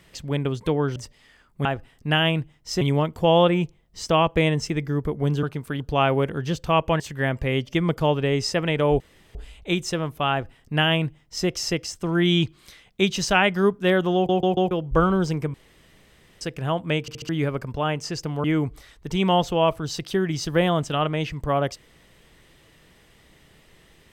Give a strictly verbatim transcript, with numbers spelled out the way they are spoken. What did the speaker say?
windows, doors. Five, nine, six. You want quality? Stop in and see the group at Windsor Working for You Plywood, or just hop on Instagram page. Give them a call today, seven eight zero, eight seven five, nine six six three. H S I Group, they're the local, local burners and components that can help make sure you have a compliant system where you. The team also offers security, surveillance, and automation products.